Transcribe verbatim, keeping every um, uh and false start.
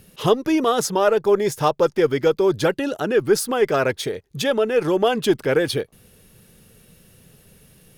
હમ્પીમાં સ્મારકોની સ્થાપત્ય વિગતો જટિલ અને વિસ્મયકારક છે, જે મને રોમાંચિત કરે છે.